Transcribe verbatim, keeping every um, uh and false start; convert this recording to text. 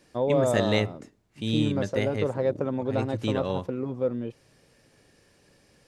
في هو مسلات، في في المسلات متاحف والحاجات اللي موجودة وحاجات هناك في كتيرة. متحف اه. اللوفر، مش